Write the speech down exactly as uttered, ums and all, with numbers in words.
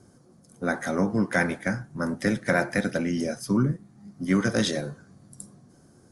La calor volcànica manté el cràter de l'illa Thule lliure de gel.